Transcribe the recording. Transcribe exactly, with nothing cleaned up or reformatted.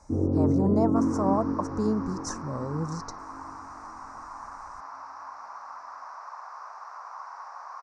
Have you never thought of being betrothed?